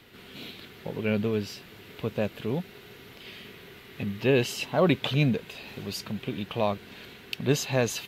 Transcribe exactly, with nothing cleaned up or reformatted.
what we're gonna do is put that through. And this, I already cleaned it. It was completely clogged. This has